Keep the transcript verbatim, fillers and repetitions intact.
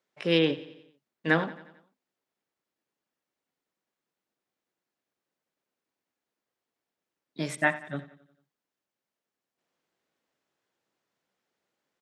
Que, ¿no? Exacto.